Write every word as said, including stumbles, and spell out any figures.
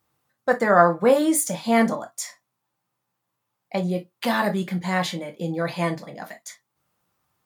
But there are ways to handle it. And you gotta be compassionate in your handling of it.